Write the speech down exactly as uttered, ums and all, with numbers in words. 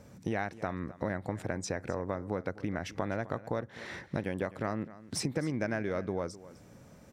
jártam olyan konferenciákra, ahol voltak klímás panelek, akkor nagyon gyakran szinte minden előadó az